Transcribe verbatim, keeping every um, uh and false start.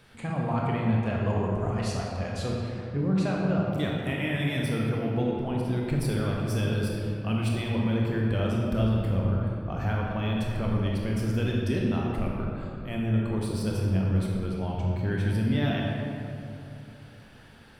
kind of lock it in at that lower price like that. So it works out well. Yeah, and, and again, so a couple of bullet points to consider, like you said, is understand what Medicare does and doesn't cover, uh, have a plan to cover the expenses that it did not cover, and then, of course, assessing that risk for those long-term care issues. And yeah,